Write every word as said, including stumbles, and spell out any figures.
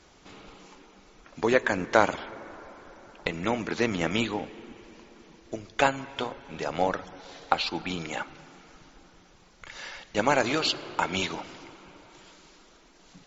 Voy a cantar en nombre de mi amigo un canto de amor a su viña. Llamar a Dios amigo.